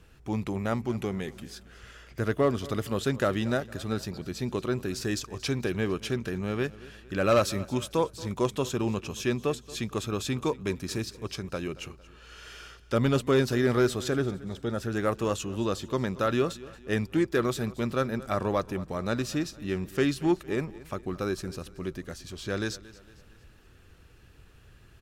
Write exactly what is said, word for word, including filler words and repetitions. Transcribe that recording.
punto unam punto mx. Les recuerdo nuestros teléfonos en cabina, que son el cincuenta y cinco treinta y seis ochenta y nueve ochenta y nueve y la alada sin costo, sin costo cero uno ochocientos cinco cero cinco veintiséis ochenta y ocho. También nos pueden seguir en redes sociales, donde nos pueden hacer llegar todas sus dudas y comentarios. En Twitter nos encuentran en arroba Tiempo Análisis y en Facebook en Facultad de Ciencias Políticas y Sociales.